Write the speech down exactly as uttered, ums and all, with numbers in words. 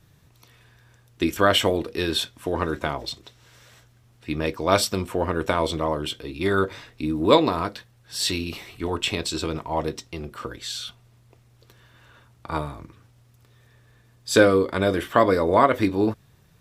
The threshold is four hundred thousand dollars. If you make less than four hundred thousand dollars a year, you will not see your chances of an audit increase. Um, so I know there's probably a lot of people